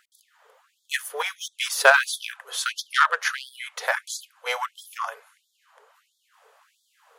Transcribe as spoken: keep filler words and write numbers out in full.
If we would be satisfied with such arbitrary text, we would be fine.